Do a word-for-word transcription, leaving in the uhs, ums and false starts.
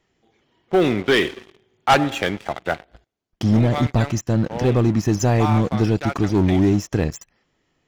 Kina i Pakistan trebali bi se zajedno držati kroz Oluje i stres.